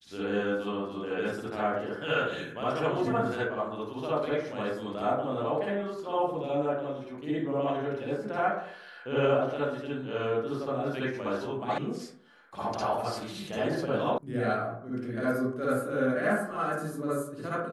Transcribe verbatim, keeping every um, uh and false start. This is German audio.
äh, so so der letzte Tag. Manchmal muss man das halt machen, sonst muss man es wegschmeißen. Und da hat man dann auch keine Lust drauf. Und dann sagt man sich, okay, lieber mache ich heute den letzten Tag, äh, anstatt sich den, äh, das dann alles wegschmeißen. Und meins kommt da auch was richtig Geiles bei raus. Ja, wirklich. Also das äh, erste Mal, als ich sowas, ich habe